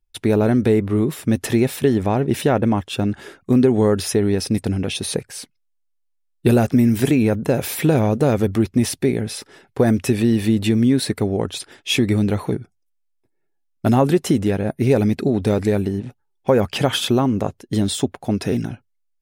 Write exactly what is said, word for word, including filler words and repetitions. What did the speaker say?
spelaren Babe Ruth med tre frivarv i fjärde matchen under World Series nittonhundratjugosex. Jag lät min vrede flöda över Britney Spears på M T V Video Music Awards tjugohundrasju. Men aldrig tidigare i hela mitt odödliga liv har jag kraschlandat i en sopcontainer.